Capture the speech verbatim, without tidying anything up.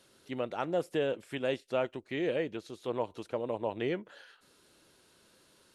jemand anders, der vielleicht sagt, okay, hey, das ist doch noch, das kann man doch noch nehmen.